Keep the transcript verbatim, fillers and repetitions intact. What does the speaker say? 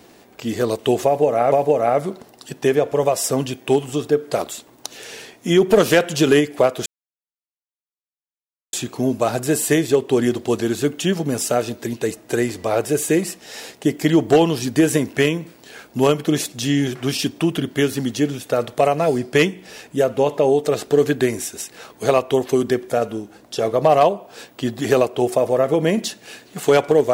que relatou favorável, favorável e teve a aprovação de todos os deputados. E o projeto de lei quatrocentos e cinquenta e um barra dezesseis, de autoria do Poder Executivo, mensagem trinta e três barra dezesseis, que cria o bônus de desempenho no âmbito de, do Instituto de Pesos e Medidas do Estado do Paraná, o I P E M, e adota outras providências. O relator foi o deputado Tiago Amaral, que relatou favoravelmente e foi aprovado